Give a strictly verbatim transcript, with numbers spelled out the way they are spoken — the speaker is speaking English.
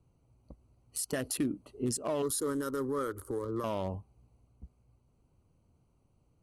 Statute is also another word for law.